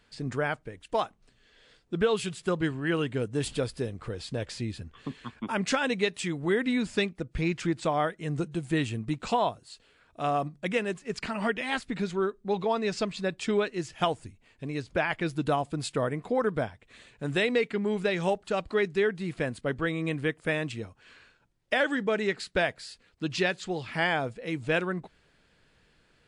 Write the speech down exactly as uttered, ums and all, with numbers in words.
in draft picks. But the Bills should still be really good. This just in, Chris, next season. I'm trying to get to where do you think the Patriots are in the division? Because, um, again, it's it's kind of hard to ask because we're, we'll go on the assumption that Tua is healthy and he is back as the Dolphins' starting quarterback. And they make a move they hope to upgrade their defense by bringing in Vic Fangio. Everybody expects the Jets will have a veteran